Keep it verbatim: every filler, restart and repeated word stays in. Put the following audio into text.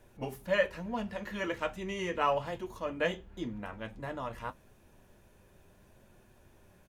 บุฟเฟ่ทั้งวันทั้งคืนเลยครับที่นี่เราให้ทุกคนได้อิ่มหนำกันแน่นอนครับ